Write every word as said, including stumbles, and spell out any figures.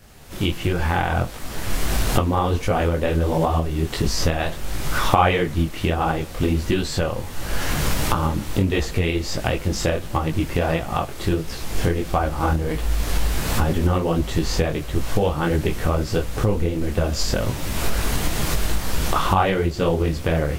if you have a mouse driver that will allow you to set higher D P I, please do so. Um, in this case, I can set my D P I up to thirty-five hundred. I do not want to set it to four hundred because a pro gamer does so. Higher is always better.